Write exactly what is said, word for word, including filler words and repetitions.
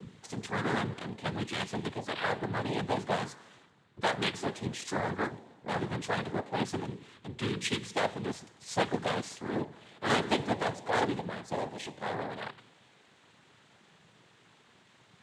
And the chasing because of all the money in both guys. That makes the team stronger, not even trying to replace it. The game cheap stuff and just sucker guys through. I think that that's probably the mindset of Chicago.